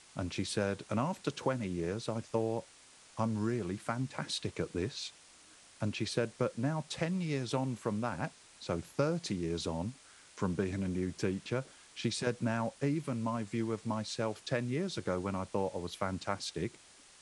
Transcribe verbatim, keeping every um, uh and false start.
And she said, and after twenty years, I thought, I'm really fantastic at this. And she said, but now ten years on from that, so thirty years on from being a new teacher, she said, now even my view of myself ten years ago when I thought I was fantastic